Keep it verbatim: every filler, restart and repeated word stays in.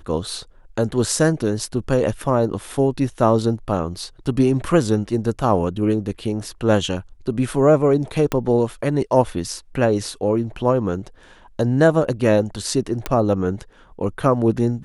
and was sentenced to pay a fine of forty thousand pounds, to be imprisoned in the Tower during the king's pleasure, to be forever incapable of any office, place, or employment, and never again to sit in Parliament or come within